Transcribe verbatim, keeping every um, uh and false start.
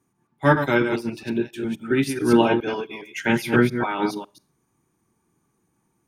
ParkGuide was intended to increase the reliability of transferring files.